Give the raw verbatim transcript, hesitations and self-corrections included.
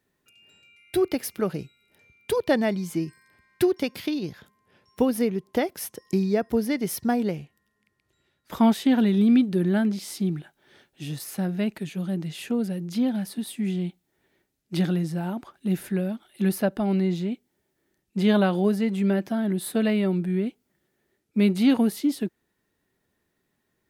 Tout explorer, tout analyser, tout écrire, poser le texte et y apposer des smileys. Franchir les limites de l'indicible. Je savais que j'aurais des choses à dire à ce sujet. Dire les arbres, les fleurs et le sapin enneigé. Dire la rosée du matin et le soleil embué. Mais dire aussi ce